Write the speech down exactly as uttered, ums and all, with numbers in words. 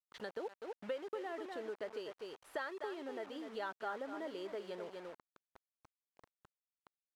వెలుగులాడుచుండుటచే శాంతియనున్నది yeah కాలమున లేదయ్యను.